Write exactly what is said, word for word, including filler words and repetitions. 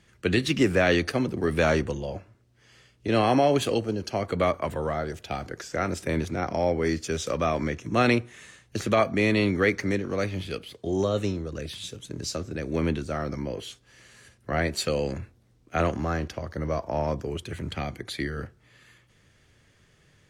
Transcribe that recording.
But did you get value? Come with the word value below. You know, I'm always open to talk about a variety of topics. I understand it's not always just about making money. It's about being in great committed relationships, loving relationships. And it's something that women desire the most, right? So I don't mind talking about all those different topics here.